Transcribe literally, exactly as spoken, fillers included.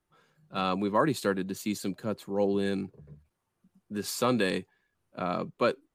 Um, we've already started to see some cuts roll in this Sunday. Uh, but